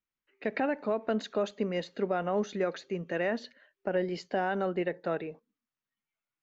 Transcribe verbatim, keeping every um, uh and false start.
Que cada cop ens costi més trobar nous llocs d'interès per a llistar en el directori.